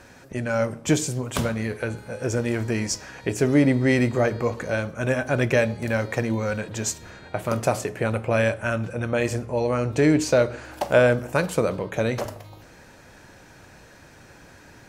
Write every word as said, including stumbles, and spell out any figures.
you know, just as much of any as, as any of these. It's a really, really great book, um, and and again, you know, Kenny Werner, just a fantastic piano player and an amazing all-around dude. So um, thanks for that book, Kenny.